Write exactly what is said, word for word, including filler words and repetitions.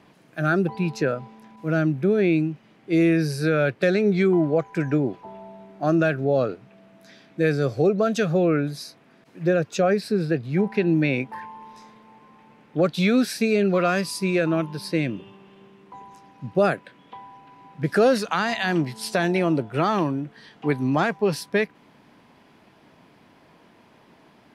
and I'm the teacher, what I'm doing is uh, telling you what to do on that wall. There's a whole bunch of holes. There are choices that you can make. What you see and what I see are not the same. But because I am standing on the ground with my perspective,